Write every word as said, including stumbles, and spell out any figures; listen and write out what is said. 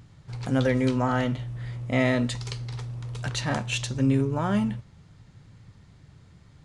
another new line and attach to the new line.